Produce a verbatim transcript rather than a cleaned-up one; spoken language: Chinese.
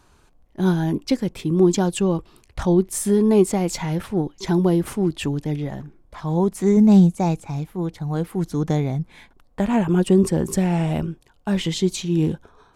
呃，这个题目叫做投资内在财富，成为富足的人。投资内在财富，成为富足的人。达赖喇嘛尊者在二十世纪